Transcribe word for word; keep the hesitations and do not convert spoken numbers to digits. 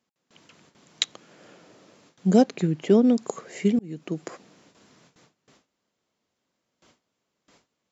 гадкий утенок фильм ютуб